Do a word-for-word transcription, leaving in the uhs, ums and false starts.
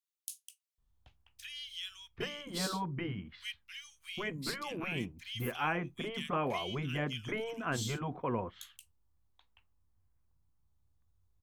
Three yellow bees with blue wings. They hide three flowers. We get green and yellow colors.